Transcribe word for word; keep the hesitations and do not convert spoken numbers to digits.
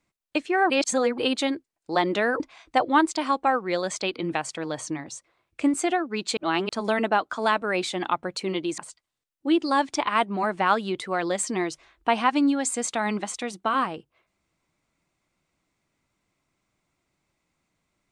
If you're a real estate agent, lender that wants to help our real estate investor listeners, consider reaching out to learn about collaboration opportunities. We'd love to add more value to our listeners by having you assist our investors buy,